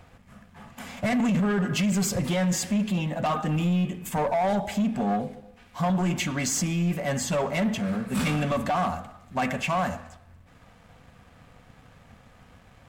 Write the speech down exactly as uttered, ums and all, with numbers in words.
And we heard Jesus again speaking about the need for all people humbly to receive and so enter the kingdom of God like a child.